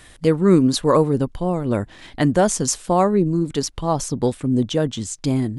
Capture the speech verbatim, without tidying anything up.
Their rooms were over the parlor, and thus as far removed as possible from the judge's den.